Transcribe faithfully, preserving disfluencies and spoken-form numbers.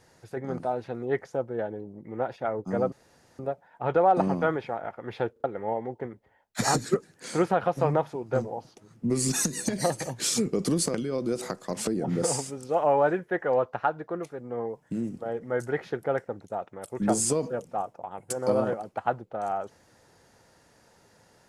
segment علشان يكسب يعني مناقشة أو الكلام إمم. ده، أهو ده بقى اللي حرفيًا آه. مش ه مش هيتكلم، هو ممكن هتر تروس هيخسّر نفسه قدّامه أصلًا. بالض تروس هيخلّيه يقعد يضحك حرفيًا بس. بالضبط، هو دي الفكرة، هو التحدي كلّه في إنه إمم. ما ي ما يبريكش الcharacter بتاعته، ما يخرجش عن الشخصية بالضبط. بتاعته، حرفيًا هو ده آه. هيبقى التحدي بتاع